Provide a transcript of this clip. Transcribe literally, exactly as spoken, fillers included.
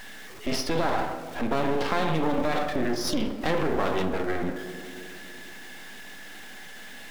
He stood up, and by the time he went back to his seat, everybody in the room